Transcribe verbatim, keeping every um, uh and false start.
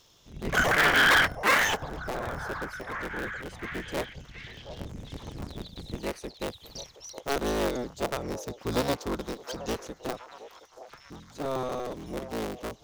देख सकते हैं और जब हम इसे खुले में छोड़ दें तो देख सकते हैं आप मुर्गी